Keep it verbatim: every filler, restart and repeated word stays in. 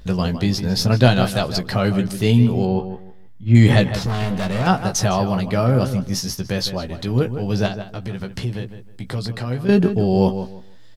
alone business. And I don't know if that was a COVID thing or you had planned that out. That's how I want to go. I think this is the best way to do it. Or was that a bit of a pivot because of COVID? Or